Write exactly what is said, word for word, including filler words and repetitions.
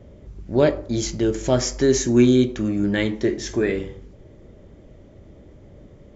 What IS The fastest Way to United Square